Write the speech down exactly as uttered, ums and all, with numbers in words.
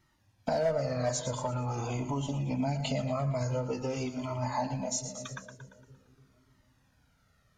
برابر رسم خانواده‌های بزرگ مکه، محمد را به دایی به نام حلیمه سپرد.